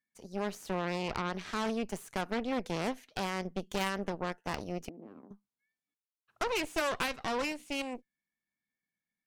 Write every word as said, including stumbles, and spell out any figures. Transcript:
your story on how you discovered your gift and began the work that you do now. Okay, so I've always seen